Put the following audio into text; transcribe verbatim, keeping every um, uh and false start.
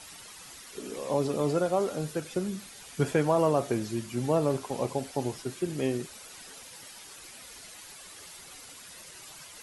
En, en général, Inception me fait mal à la tête. J'ai du mal à, le com- à comprendre ce film et